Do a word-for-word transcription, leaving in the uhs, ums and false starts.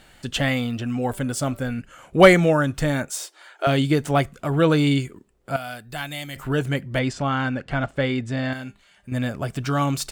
to change and morph into something way more intense. Uh, you get to like a really uh, dynamic rhythmic bass line that kind of fades in, and then it, like the drums